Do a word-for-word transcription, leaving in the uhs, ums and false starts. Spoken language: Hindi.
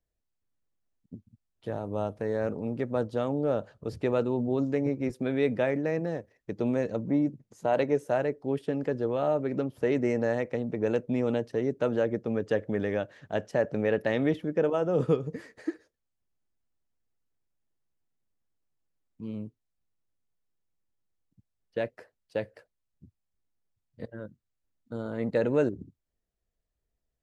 क्या बात है यार, उनके पास जाऊंगा। उसके बाद वो बोल देंगे कि इसमें भी एक गाइडलाइन है कि तुम्हें अभी सारे के सारे क्वेश्चन का जवाब एकदम सही देना है, कहीं पे गलत नहीं होना चाहिए, तब जाके तुम्हें चेक मिलेगा। अच्छा है, तुम मेरा टाइम वेस्ट भी करवा दो। हम्म। चेक। चेक। इंटरवल।